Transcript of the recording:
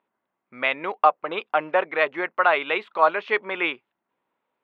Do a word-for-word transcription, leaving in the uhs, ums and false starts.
ਮੈਨੂੰ ਆਪਣੀ ਅੰਡਰਗ੍ਰੈਜੁਏਟ ਪੜ੍ਹਾਈ ਲਈ ਸਕਾਲਰਸ਼ਿਪ ਮਿਲੀ।